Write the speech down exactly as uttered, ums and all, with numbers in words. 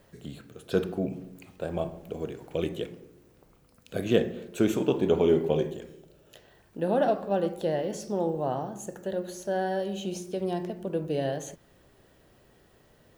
prostředků na téma dohody o kvalitě. Takže, co jsou to ty dohody o kvalitě? Dohoda o kvalitě je smlouva, se kterou se již jistě v nějaké podobě